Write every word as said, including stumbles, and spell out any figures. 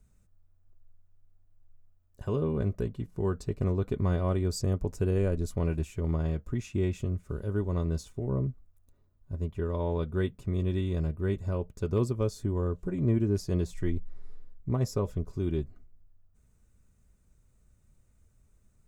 Hello, and thank you for taking a look at my audio sample today. I just wanted to show my appreciation for everyone on this forum. I think you're all a great community and a great help to those of us who are pretty new to this industry, myself included.